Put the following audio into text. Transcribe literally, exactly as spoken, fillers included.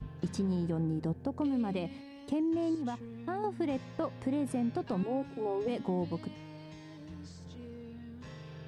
いちにーよんにードットコム まで、件名にはパンフレットプレゼントと文句の上ご応募ください。